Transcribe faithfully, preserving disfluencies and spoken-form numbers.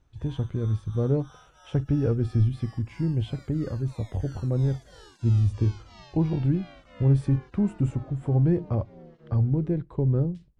Chaque pays avait ses valeurs, chaque pays avait ses us et coutumes, et chaque pays avait sa propre manière d'exister. Aujourd'hui, on essaie tous de se conformer à un modèle commun